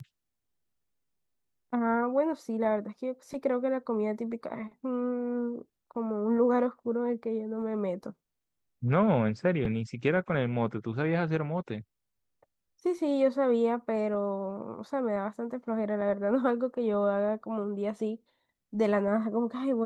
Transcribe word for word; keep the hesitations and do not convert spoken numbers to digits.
Ah, bueno, sí, la verdad es que yo sí creo que la comida típica es mm, como un lugar oscuro en el que yo no me meto. No, en serio, ni siquiera con el mote. ¿Tú sabías hacer mote? Sí, sí, yo sabía, pero, o sea, me da bastante flojera, la verdad, no es algo que yo haga como un día así, de la nada, como que, ay,